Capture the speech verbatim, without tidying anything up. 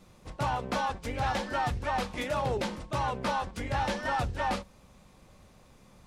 Bum bum, get out, rock, rock, get on. Bum bum, get out, rock, rock.